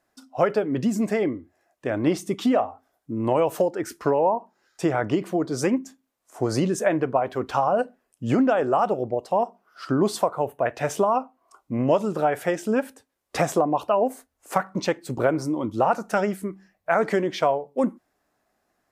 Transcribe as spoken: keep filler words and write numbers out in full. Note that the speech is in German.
Heute mit diesen Themen: der nächste Kia, neuer Ford Explorer, T H G-Quote sinkt, fossiles Ende bei Total, Hyundai-Laderoboter, Schlussverkauf bei Tesla, Model drei Facelift, Tesla macht auf, Faktencheck zu Bremsen und Ladetarifen, R-Königschau und